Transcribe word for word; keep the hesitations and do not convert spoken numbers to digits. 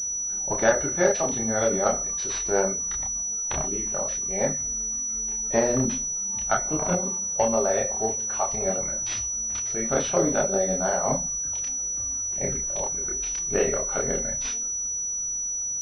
Okay, I prepared something earlier. It's just um, leave those again, and I put them on a layer called cutting elements. So if I show you that layer now, maybe, oh, maybe there you go, cutting elements.